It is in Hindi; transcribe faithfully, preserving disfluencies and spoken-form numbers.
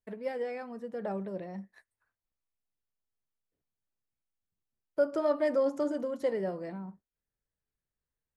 फिर भी आ जाएगा, मुझे तो डाउट हो रहा है। तो तुम अपने दोस्तों से दूर चले जाओगे ना।